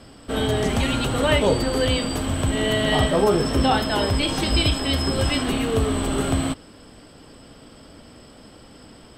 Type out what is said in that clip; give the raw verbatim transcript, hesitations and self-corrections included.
Юрий Николаевич говорил. А, доволен? Да, да. Здесь четыре-четыре с половиной